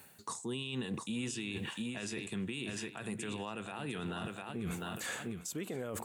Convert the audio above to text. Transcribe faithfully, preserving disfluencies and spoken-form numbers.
clean and easy as it can be. I think there's a lot of value in that. Value in that. Speaking of